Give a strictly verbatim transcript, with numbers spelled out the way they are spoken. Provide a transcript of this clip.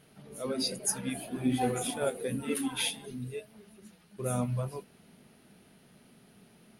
abashyitsi bifurije abashakanye bishimye kuramba no